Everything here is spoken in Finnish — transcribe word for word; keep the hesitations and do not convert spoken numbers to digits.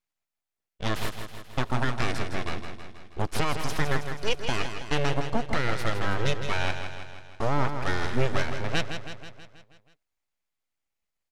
Ja jokohan pääsin siihen. Mut sä et sano mitään, ennen kuin kukaan sanoo mitään. Olkaa hyvä.